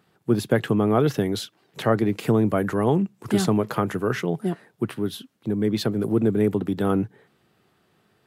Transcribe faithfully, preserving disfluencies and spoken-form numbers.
with respect to, among other things, targeted killing by drone, which yeah. was somewhat controversial, yeah. which was, you know, maybe something that wouldn't have been able to be done